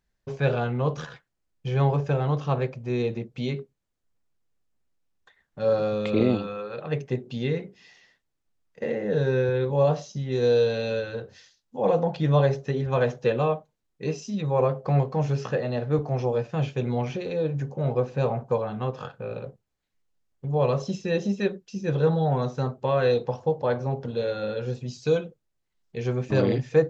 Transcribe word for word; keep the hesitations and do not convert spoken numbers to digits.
Faire un autre. Je vais en refaire un autre avec des, des pieds. Ok. Euh, avec des pieds. Et euh, voilà, si euh, voilà, donc il va rester, il va rester là. Et si voilà, quand, quand je serai énervé ou quand j'aurai faim, je vais le manger. Et, du coup, on refait encore un autre. euh, voilà, si c'est si c'est si c'est vraiment euh, sympa. Et parfois, par exemple, euh, je suis seul et je veux faire une Oui. fête.